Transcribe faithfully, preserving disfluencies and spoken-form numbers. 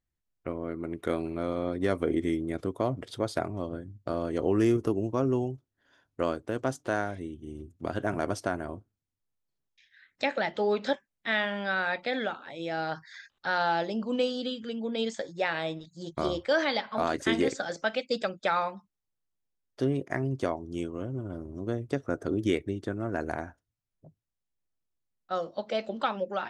Rồi mình cần ờ, gia vị thì nhà tôi có có sẵn rồi. Ờ, dầu ô liu tôi cũng có luôn. Rồi tới pasta thì bà thích ăn lại pasta nào? Chắc là tôi thích ăn ờ, cái loại uh, linguine đi, linguine sợi dài dẹt Ờ, dẹt á, hay là ông ờ, thích chị ăn cái dẹt. sợi spaghetti tròn tròn? Tôi ăn tròn nhiều đó nên là ok, chắc là thử dẹt đi cho nó lạ lạ. Ừ, ok, cũng còn một loại